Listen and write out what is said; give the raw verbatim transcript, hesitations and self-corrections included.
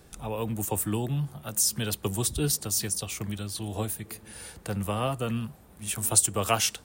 aber irgendwo verflogen. Als mir das bewusst ist, dass es jetzt doch schon wieder so häufig dann war, dann bin ich schon fast überrascht,